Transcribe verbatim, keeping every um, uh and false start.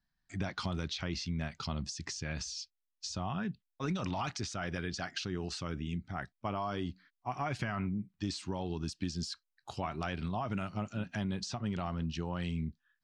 that kind of chasing that kind of success side. I think I'd like to say that it's actually also the impact, but I I found this role or this business quite late in life, and I, and it's something that I'm enjoying